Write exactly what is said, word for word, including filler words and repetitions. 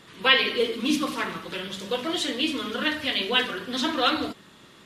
Vale, el mismo fármaco, pero nuestro cuerpo no es el mismo, no reacciona igual, nos han probado